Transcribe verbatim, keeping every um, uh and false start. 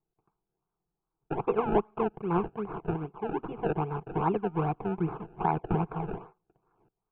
Bewegung entsteht meistens ohne positive oder neutrale Bewertung durch das Zeitwerk.